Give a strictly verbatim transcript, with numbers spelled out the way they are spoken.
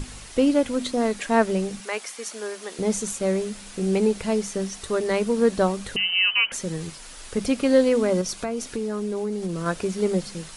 The speed at which they are traveling makes this movement necessary, in many cases, to enable the dog to avoid accident, particularly where the space beyond the winning mark is limited.